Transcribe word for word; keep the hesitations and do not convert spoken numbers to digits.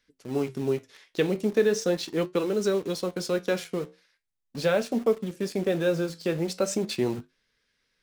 Muito, muito. Que é muito interessante. Eu, pelo menos, eu, eu sou uma pessoa que acho. Já acho um pouco difícil entender, às vezes, o que a gente tá sentindo.